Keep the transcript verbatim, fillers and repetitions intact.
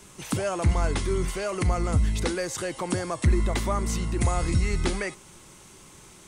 Faire la mal de faire le malin, je te laisserai quand même appeler ta femme si t'es marié, ton mec.